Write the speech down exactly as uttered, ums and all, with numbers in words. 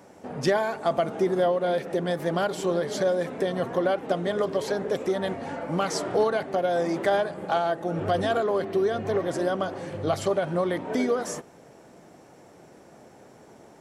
Ya a partir de ahora, de este mes de marzo, o sea, de este año escolar, también los docentes tienen más horas para dedicar a acompañar a los estudiantes, lo que se llama las horas no lectivas.